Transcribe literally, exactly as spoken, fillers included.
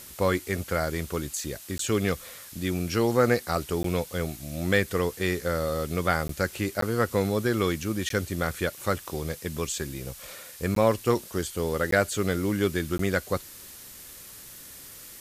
poi entrare in polizia. Il sogno di un giovane alto uno metro e novanta che aveva come modello i giudici antimafia Falcone e Borsellino. È morto questo ragazzo nel luglio del duemilaquattordici.